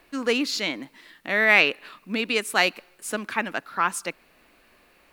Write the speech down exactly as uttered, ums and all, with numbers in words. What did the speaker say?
All right, maybe it's like some kind of acrostic